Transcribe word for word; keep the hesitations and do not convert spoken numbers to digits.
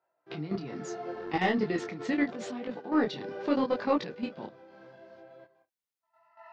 Indians, and it is considered the site of origin for the Lakota people.